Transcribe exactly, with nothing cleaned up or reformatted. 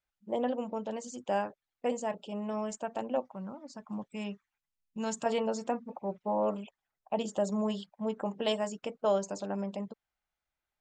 en algún punto necesita pensar que no está tan loco, ¿no? O sea, como que no está yéndose tampoco por aristas muy, muy complejas y que todo está solamente en tu...